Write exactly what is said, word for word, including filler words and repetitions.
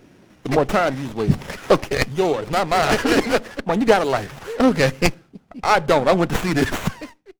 The more time you waste. Okay. Yours, not mine. Come on, you got a life. Okay. I don't. I went to see this.